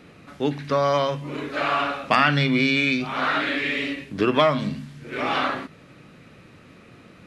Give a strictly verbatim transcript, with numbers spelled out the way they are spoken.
उक्त पाणिभि ध्रुवं